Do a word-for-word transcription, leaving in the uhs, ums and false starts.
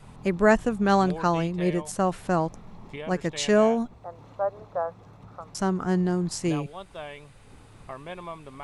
A breath of melancholy made itself felt, like a chill and sudden gust from some unknown sea. Now, one thing, our minimum